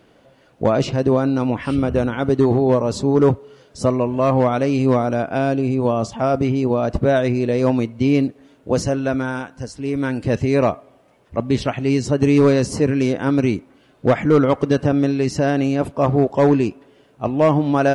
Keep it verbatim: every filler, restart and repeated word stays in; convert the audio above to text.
وأشهد أن محمدًا عبده ورسوله صلى الله عليه وعلى آله وأصحابه وأتباعه إلى يوم الدين وسلم تسليمًا كثيرا. رب اشرح لي صدري ويسر لي أمري واحلل عقدة من لساني يفقه قولي. اللهم لا